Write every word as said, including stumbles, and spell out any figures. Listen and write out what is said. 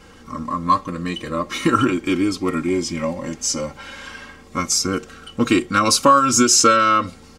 I'm, I'm not going to make it up here. It, it is what it is, you know. It's uh, that's it. Okay, now as far as this uh,